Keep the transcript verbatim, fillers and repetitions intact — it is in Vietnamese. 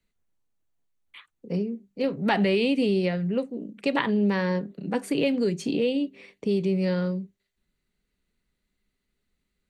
Đấy, nhưng mà bạn đấy thì ờ, lúc cái bạn mà bác sĩ em gửi chị ấy thì thì ờ,